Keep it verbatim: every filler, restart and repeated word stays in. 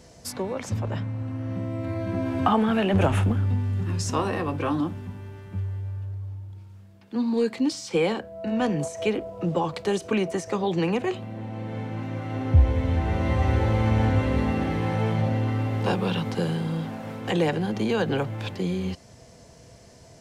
Forståelse for det. Han er veldig bra for meg. Jeg sa det, jeg var bra nå. Man må jo kunne se mennesker bak deres politiske holdninger, vel? Det er bare at uh, elevene, de ordner opp. De